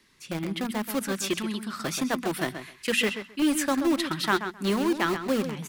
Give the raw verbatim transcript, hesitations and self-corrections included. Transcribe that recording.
前正在负责其中一个核心的部分，就是预测牧场上牛羊未来